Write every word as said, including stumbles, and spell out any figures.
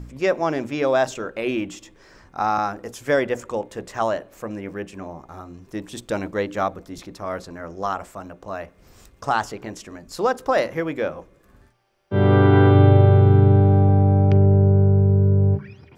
If you get one in V O S or aged, uh, it's very difficult to tell it from the original. Um, they've just done a great job with these guitars, and they're a lot of fun to play. Classic instrument. So let's play it. Here we go.